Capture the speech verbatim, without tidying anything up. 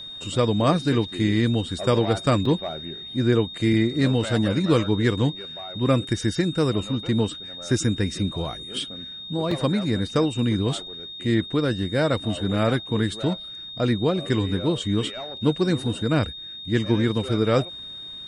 usado más de lo que hemos estado gastando y de lo que hemos añadido al gobierno durante sesenta de los últimos sesenta y cinco años. No hay familia en Estados Unidos que pueda llegar a funcionar con esto, al igual que los negocios no pueden funcionar y el gobierno federal